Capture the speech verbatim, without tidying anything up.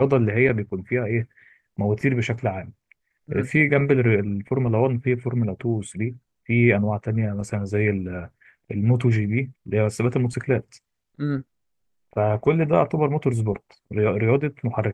الرياضة اللي هي بيكون فيها إيه، مواتير بشكل عام. آه، مم. في جنب الر- الفورمولا واحد في فورمولا اتنين و تلاتة، في أنواع تانية مثلا زي ال- الموتو جي بي اللي هي سباقات الموتوسيكلات. مم. فكل ده يعتبر موتور سبورت، ريا- رياضة محركات.